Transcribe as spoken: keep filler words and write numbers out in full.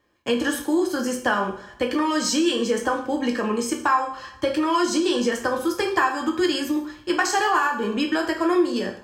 Entre os cursos estão Tecnologia em Gestão Pública Municipal, Tecnologia em Gestão Sustentável do Turismo e Bacharelado em Biblioteconomia.